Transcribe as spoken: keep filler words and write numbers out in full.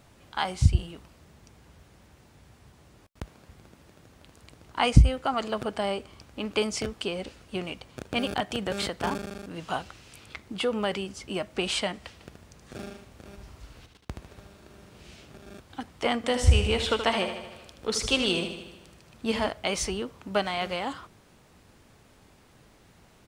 I C you. I C you का मतलब होता है इंटेंसिव केयर यूनिट, यानी अति दक्षता विभाग। जो मरीज या पेशेंट अत्यंत सीरियस होता है उसके लिए यह आई सी यू बनाया गया